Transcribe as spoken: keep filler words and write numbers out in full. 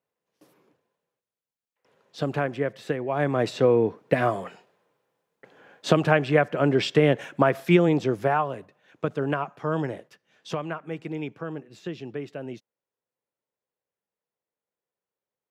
Sometimes you have to say, why am I so down? Sometimes you have to understand my feelings are valid, but they're not permanent. So I'm not making any permanent decision based on these